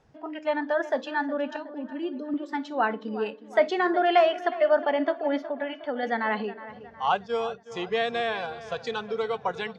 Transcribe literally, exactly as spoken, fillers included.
घेतल्यानंतर सचिन अंदुरेच्या कोठडीत दोन दिवसांची वाढ केली आहे. सचिन अंदुरेला एक सप्टेंबर पर्यंत पोलीस कोठडीत ठेवलं जाणार आहे. आज सीबीआई ने सचिन अंदुरे को प्रेजेंट